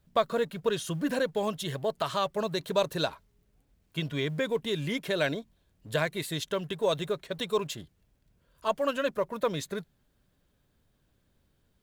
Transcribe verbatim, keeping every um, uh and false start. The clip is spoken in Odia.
ପାଖରେ କିପରି ସୁବିଧାରେ ପହଞ୍ଚି ହେବ ତାହା ଆପଣ ଦେଖିବାର ଥିଲା, କିନ୍ତୁ ଏବେ ଗୋଟିଏ ଲିକ୍ ହେଲାଣି ଯାହାକି ସିଷ୍ଟମଟିକୁ ଅଧିକ କ୍ଷତି କରୁଛି। ଆପଣ ଜଣେ ପ୍ରକୃତ ମିସ୍ତ୍ରୀ